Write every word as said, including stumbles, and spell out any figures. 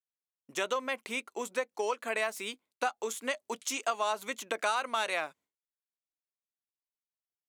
ਜਦੋਂ ਮੈਂ ਠੀਕ ਉਸ ਦੇ ਕੋਲ ਖੜਿਆ ਸੀ ਤਾਂ ਉਸ ਨੇ ਉੱਚੀ ਆਵਾਜ਼ ਵਿੱਚ ਡਕਾਰ ਮਾਰਿਆ।